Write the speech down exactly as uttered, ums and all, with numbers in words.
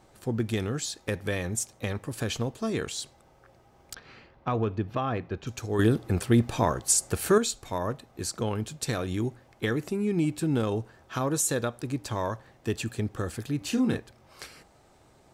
for beginners, advanced, and professional players. I will divide the tutorial in three parts. The first part is going to tell you everything you need to know how to set up the guitar that you can perfectly tune it.